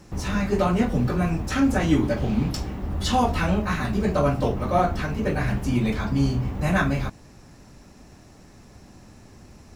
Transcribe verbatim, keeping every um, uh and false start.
ใช่คือตอนนี้ผมกำลังชั่งใจอยู่แต่ผมชอบทั้งอาหารที่เป็นตะวันตกแล้วก็ทั้งที่เป็นอาหารจีนเลยครับมีแนะนำไหมครับ